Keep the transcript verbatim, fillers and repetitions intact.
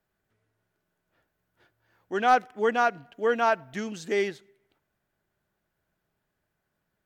We're not, we're not, we're not doomsdays.